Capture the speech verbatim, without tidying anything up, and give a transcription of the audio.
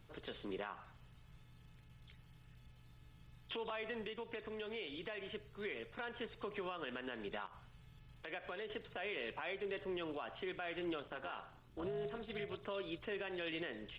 붙였습니다. 조 바이든 미국 대통령이 이달 이십구일 프란치스코 교황을 만납니다. 백악관은 십사일 바이든 대통령과 질 바이든 여사가 오는 삼십일부터 이틀간 열리는